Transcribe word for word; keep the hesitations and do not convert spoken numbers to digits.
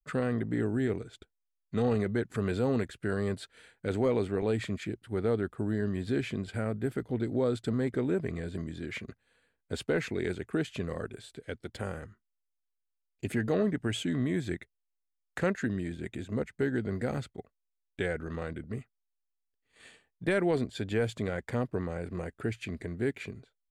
trying to be a realist, knowing a bit from his own experience, as well as relationships with other career musicians, how difficult it was to make a living as a musician, especially as a Christian artist at the time. If you're going to pursue music, country music is much bigger than gospel, Dad reminded me. Dad wasn't suggesting I compromise my Christian convictions.